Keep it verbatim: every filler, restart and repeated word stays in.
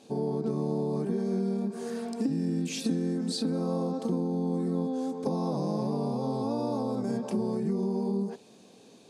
Одарен ищем святую память Твою.